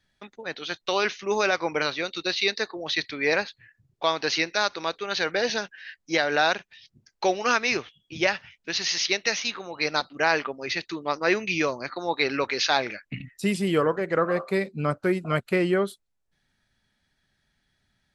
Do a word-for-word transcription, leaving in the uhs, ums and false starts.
tiempo, entonces todo el flujo de la conversación, tú te sientes como si estuvieras, cuando te sientas a tomarte una cerveza y hablar con unos amigos y ya, entonces se siente así como que natural, como dices tú, no, no hay un guión, es como que lo que salga. Sí, sí, yo lo que creo que es que no estoy, no es que ellos